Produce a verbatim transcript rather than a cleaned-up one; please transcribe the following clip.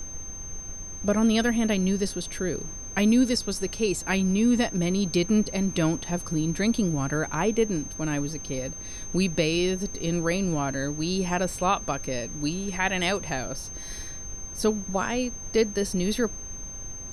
But on the other hand, I knew this was true. I knew this was the case. I knew that many didn't and don't have clean drinking water. I didn't when I was a kid. We bathed in rainwater. We had a slop bucket. We had an outhouse. So why did this news report